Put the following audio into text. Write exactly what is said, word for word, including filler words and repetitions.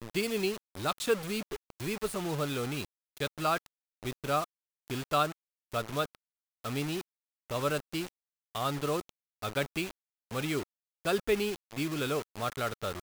దీనిని లక్షద్వీప్ ద్వీపసమూహంలోని చెత్లాట్, బిత్రా, కిల్తాన్, కద్మత్, అమిని, కవరత్తి, ఆంద్రోత్, అగట్టి మరియు కల్పెని దీవులలో మాట్లాడతారు.